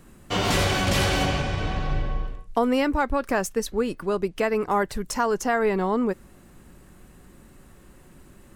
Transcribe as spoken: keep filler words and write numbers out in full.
On the Empire Podcast this week, we'll be getting our totalitarian on with